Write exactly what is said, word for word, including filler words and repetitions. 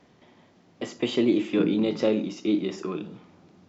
especially if your inner child is eight years old